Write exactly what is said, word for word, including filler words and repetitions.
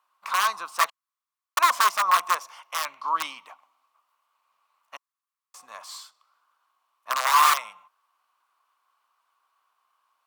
kinds of sexual. I'm going to say something like this, and greed, and business, and lying.